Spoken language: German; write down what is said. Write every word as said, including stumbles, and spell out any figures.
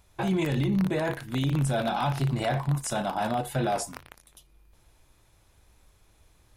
Wladimir Lindenberg wegen seiner adligen Herkunft seine Heimat verlassen.